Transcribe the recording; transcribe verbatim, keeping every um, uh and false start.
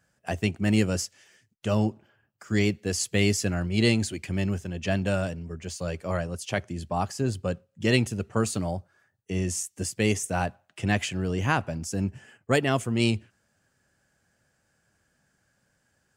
I think many of us don't create this space in our meetings. We come in with an agenda and we're just like, all right, let's check these boxes. But getting to the personal is the space that connection really happens. And right now for me,